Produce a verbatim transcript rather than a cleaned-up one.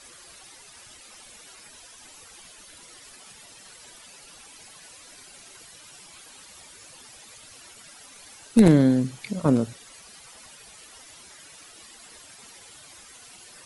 Hmm, anladım.